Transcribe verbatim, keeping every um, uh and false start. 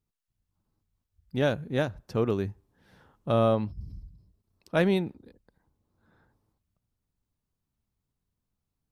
Yeah, yeah, totally. Um, I mean,